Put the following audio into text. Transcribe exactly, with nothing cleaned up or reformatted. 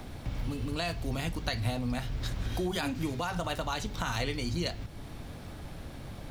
มึงมึงแรกกูไหมให้กูแต่งแทนมึงไหมกูอยากอยู่บ้านสบายๆชิบหายเลยเนี่ยเฮีย